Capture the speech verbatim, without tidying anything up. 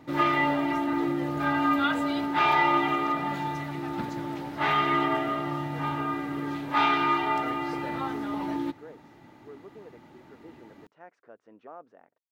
Cuts and Jobs Act.